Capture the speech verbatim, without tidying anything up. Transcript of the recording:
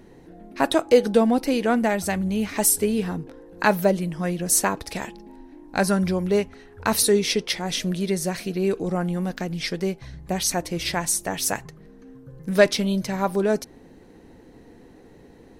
حتی اقدامات ایران در زمینه هسته‌ای هم اولین هایی را ثبت کرد. از آن جمله افزایش چشمگیر ذخیره اورانیوم غنی شده در سطح شصت درصد و چنین تحولات